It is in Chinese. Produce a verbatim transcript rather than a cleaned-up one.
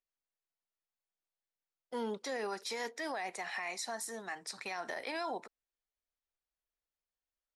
嗯，对，我觉得对我来讲还算是蛮重要的，因为我